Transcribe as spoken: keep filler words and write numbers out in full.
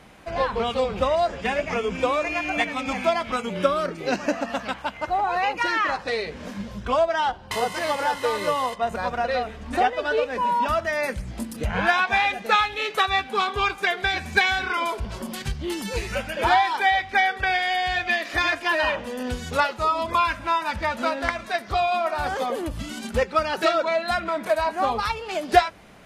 Productor, ya de productor, de conductor a productor. Concéntrate. Cobra, vas a cobrarlo, vas a cobrarlo. Ya tomando decisiones. La ventanita de tu amor se me cerró. Desde que me dejaste, la tomas nada que atenderte corazón. De corazón. Tengo el alma en pedazos. No bailen. Ya